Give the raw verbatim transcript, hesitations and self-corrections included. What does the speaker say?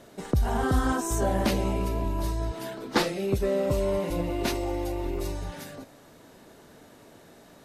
I say, baby.